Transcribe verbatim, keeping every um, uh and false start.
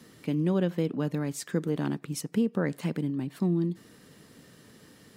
a note of it, whether I scribble it on a piece of paper or type it in my phone.